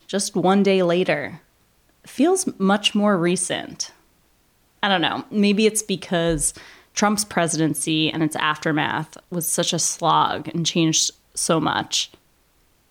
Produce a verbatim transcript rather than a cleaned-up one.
just one day later, feels much more recent. I don't know. Maybe it's because Trump's presidency and its aftermath was such a slog and changed so much.